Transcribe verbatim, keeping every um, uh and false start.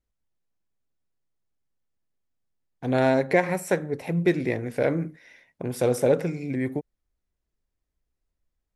انا كده حاسك بتحب ال- يعني فاهم، المسلسلات اللي بيكون